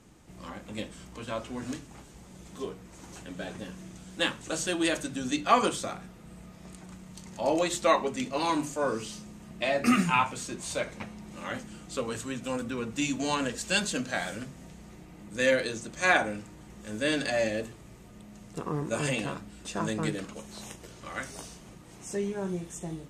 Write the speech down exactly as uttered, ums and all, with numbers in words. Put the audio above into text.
All right, again, push out towards me. Good. And back down. Now, let's say we have to do the other side. Always start with the arm first, add the opposite second. All right? So if we're going to do a D one extension pattern, there is the pattern, and then add the, arm the hand, and then get in place. All right? So you're on the extended.